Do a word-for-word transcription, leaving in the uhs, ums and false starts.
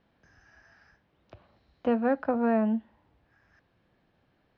тв квн